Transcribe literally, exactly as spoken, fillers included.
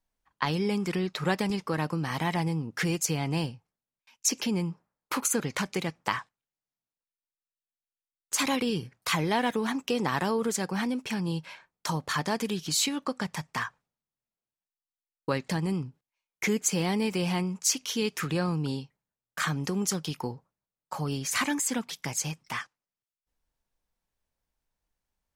아일랜드를 돌아다닐 거라고 말하라는 그의 제안에 치킨은 폭소를 터뜨렸다. 차라리 달나라로 함께 날아오르자고 하는 편이 더 받아들이기 쉬울 것 같았다. 월터는 그 제안에 대한 치키의 두려움이 감동적이고 거의 사랑스럽기까지 했다.